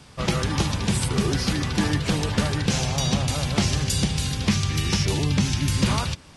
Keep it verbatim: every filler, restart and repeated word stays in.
そして